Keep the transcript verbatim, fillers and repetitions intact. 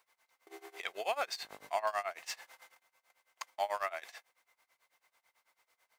It was. All right. All right.